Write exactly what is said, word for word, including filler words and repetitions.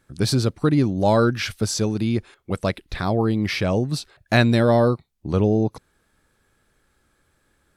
This is a pretty large facility with like towering shelves, and there are little